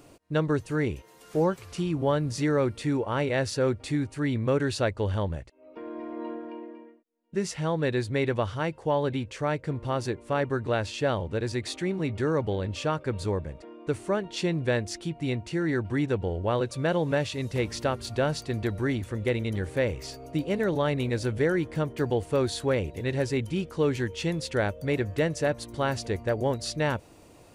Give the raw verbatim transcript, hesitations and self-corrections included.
Number three. O R C T one oh two I S O twenty-three Motorcycle Helmet. This helmet is made of a high-quality tri-composite fiberglass shell that is extremely durable and shock-absorbent. The front chin vents keep the interior breathable while its metal mesh intake stops dust and debris from getting in your face. The inner lining is a very comfortable faux suede and it has a D-closure chin strap made of dense E P S plastic that won't snap.